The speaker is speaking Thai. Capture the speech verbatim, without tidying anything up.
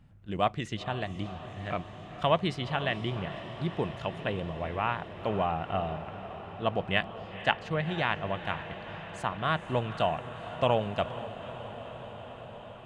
หรือว่า precision landing นะครับคำว่า precision landing เนี่ยญี่ปุ่นเขาเคลมเอาไว้ว่าตัวระบบเนี้ยจะช่วยให้ยานอวกาศสามารถลงจอดตรงกับ